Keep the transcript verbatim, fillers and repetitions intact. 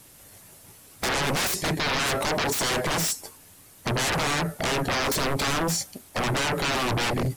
So these people were couple cyclists, a biker, eight or sometimes, and a girl carrying a baby.